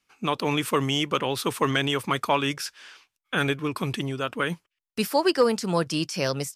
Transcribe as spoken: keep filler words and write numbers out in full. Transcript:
not only for me, but also for many of my colleagues, and it will continue that way. Before we go into more detail, Mister